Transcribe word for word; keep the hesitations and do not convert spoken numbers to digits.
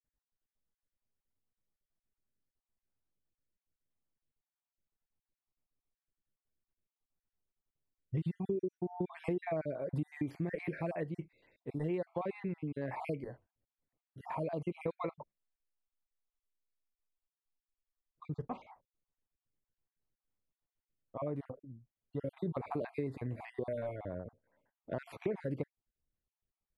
هيو اللي هي دي اسمها ايه الحلقة دي؟ اللي هي راين حاجة. الحلقة دي اللي هو لما كنت صح؟ اه دي دي رهيبة الحلقة دي يعني هي. أنا فاكرها دي.